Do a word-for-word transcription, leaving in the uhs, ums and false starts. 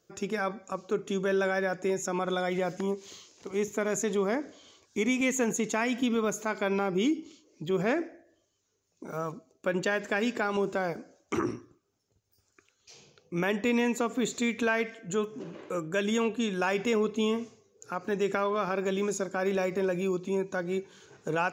ठीक है। अब अब तो ट्यूबवेल लगाए जाते हैं, समर लगाई जाती हैं। तो इस तरह से जो है इरिगेशन सिंचाई की व्यवस्था करना भी जो है पंचायत का ही काम होता है। मेंटेनेंस ऑफ स्ट्रीट लाइट, जो गलियों की लाइटें होती हैं, आपने देखा होगा हर गली में सरकारी लाइटें लगी होती हैं ताकि रात